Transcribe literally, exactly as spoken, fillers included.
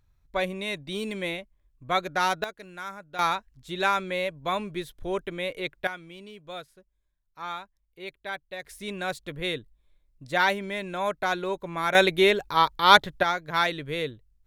पहिने दिनमे, बगदादक नाहदा जिलामे बम विस्फोटमे एकटा मिनी बस आ एकटा टैक्सी नष्ट भेल, जाहिमे नओटा लोक मारल गेल आ आठटा घाइल भेल।